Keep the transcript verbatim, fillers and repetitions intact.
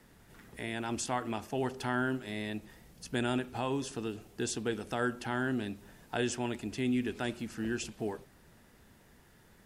and I'm starting my fourth term, and it's been unopposed for the, this will be the third term, and I just want to continue to thank you for your support.